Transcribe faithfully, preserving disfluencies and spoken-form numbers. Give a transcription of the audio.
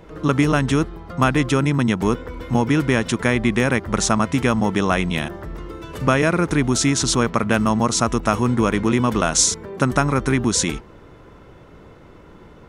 Lebih lanjut, Made Joni menyebut, mobil bea cukai diderek bersama tiga mobil lainnya. Bayar retribusi sesuai Perda Nomor satu Tahun dua ribu lima belas, tentang retribusi.